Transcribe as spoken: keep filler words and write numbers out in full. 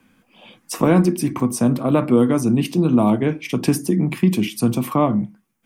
Zweiundsiebzig Prozent aller Bürger sind nicht in der Lage, Statistiken kritisch zu hinterfragen.